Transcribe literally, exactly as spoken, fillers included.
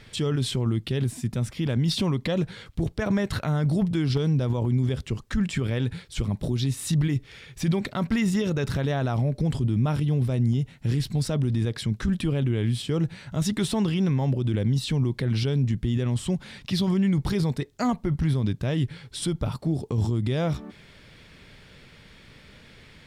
sur lequel s'est inscrit la mission locale pour permettre à un groupe de jeunes d'avoir une ouverture culturelle sur un projet ciblé. C'est donc un plaisir d'être allé à la rencontre de Marion Vanier, responsable des actions culturelles de la Luciole, ainsi que Sandrine, membre de la mission locale jeune du Pays d'Alençon, qui sont venus nous présenter un peu plus en détail ce parcours regard.